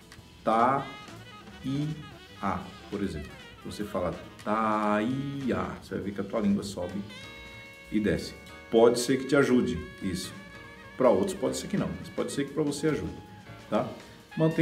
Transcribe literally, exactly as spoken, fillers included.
Ta-i-a, por exemplo. Você fala ta-i-a, você vai ver que a tua língua sobe e desce. Pode ser que te ajude isso. Para outros pode ser que não, mas pode ser que para você ajude, tá? Mantenha